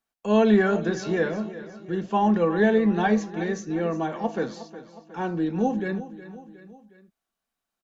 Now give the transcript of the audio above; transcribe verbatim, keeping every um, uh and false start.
Earlier this year, we found a really nice place near my office and we moved in.